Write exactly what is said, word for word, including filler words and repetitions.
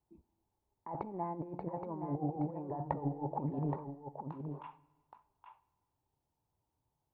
ate nandeeterayo omugugu gw'engatto ogwokubiri.